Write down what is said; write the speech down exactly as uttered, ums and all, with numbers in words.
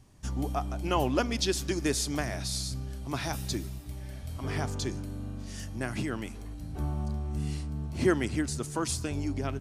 No, let me just do this mass. I'm gonna have to. I'm gonna have to. Now hear me. Hear me. Here's the first thing you gotta